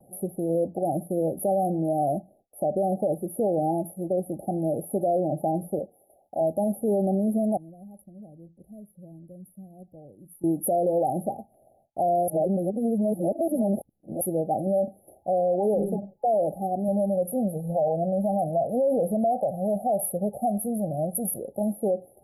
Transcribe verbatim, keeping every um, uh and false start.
其实不管是在外面小便或者是嗅闻啊，其实都是他们的社交一种方式。呃，但是能明显感觉到他从小就不太喜欢跟其他的狗一起交流玩耍。呃，每个动物之间都是能区别吧，因为呃，我有一次带着它面对那个镜子的时候，我能明显感觉到，因为有些猫狗它会好奇，会看镜子里面的自己，但是